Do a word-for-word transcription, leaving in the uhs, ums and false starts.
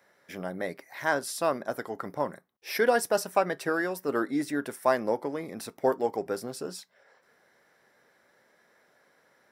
I make has some ethical component. Should I specify materials that are easier to find locally and support local businesses?